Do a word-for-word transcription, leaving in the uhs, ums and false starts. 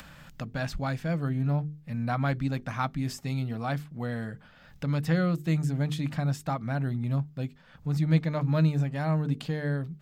the best wife ever, you know? And that might be like the happiest thing in your life, where the material things eventually kind of stop mattering, you know? Like once you make enough money, it's like, I don't really care